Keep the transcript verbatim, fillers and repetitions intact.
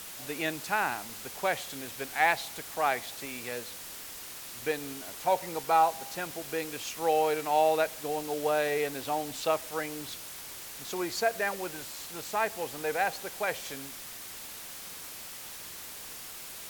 the end times. The question has been asked to Christ. He has been talking about the temple being destroyed and all that going away and his own sufferings. And so he sat down with his disciples and they've asked the question,